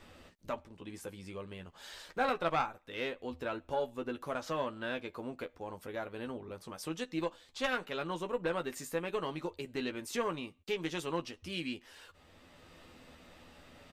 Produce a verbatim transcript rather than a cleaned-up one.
da un punto di vista fisico almeno. Dall'altra parte, oltre al P O V del Corazon, eh, che comunque può non fregarvene nulla, insomma è soggettivo, c'è anche l'annoso problema del sistema economico e delle pensioni, che invece sono oggettivi.